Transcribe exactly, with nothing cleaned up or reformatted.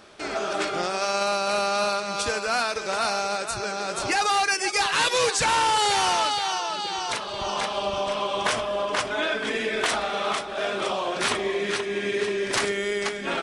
که در قتل یه بار دیگه ابوجان